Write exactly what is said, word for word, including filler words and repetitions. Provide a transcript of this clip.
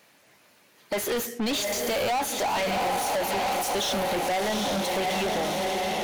Es ist nicht der erste Einbruchsversuch zwischen Rebellen und Regierung.